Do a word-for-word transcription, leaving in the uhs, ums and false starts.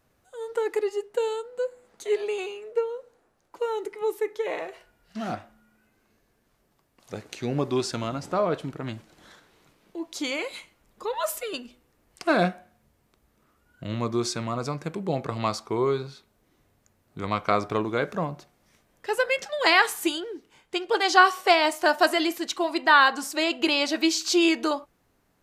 Não tô acreditando. Que lindo. Quando que você quer? Ah, daqui uma, duas semanas tá ótimo pra mim. O quê? Como assim? É. Uma, duas semanas é um tempo bom pra arrumar as coisas, ver uma casa pra alugar e pronto. Casamento não é assim. Tem que planejar a festa, fazer lista de convidados, ver a igreja, vestido.